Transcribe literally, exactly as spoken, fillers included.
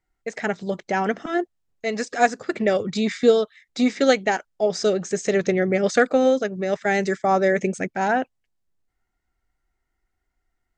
is kind of looked down upon? And just as a quick note, do you feel do you feel like that also existed within your male circles, like male friends, your father, things like that?